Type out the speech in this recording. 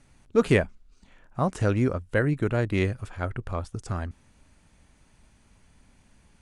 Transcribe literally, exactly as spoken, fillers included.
Look here, I'll tell you a very good idea of how to pass the time.